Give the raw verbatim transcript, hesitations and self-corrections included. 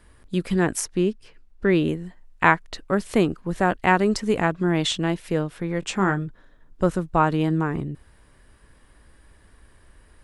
You cannot speak, breathe, act, or think without adding to the admiration I feel for your charm, both of body and mind.